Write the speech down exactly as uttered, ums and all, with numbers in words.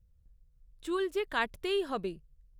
চুল যে কাটতেই হবে।